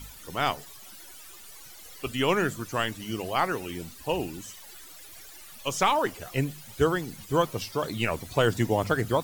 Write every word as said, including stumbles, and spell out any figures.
come out. But the owners were trying to unilaterally impose a salary cap. And during throughout the strike, you know, the players do go on strike. Throughout